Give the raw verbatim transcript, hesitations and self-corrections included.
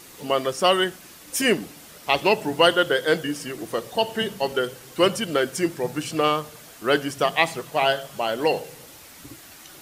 Commander Sari team has not provided the N D C with a copy of the twenty nineteen provisional register as required by law.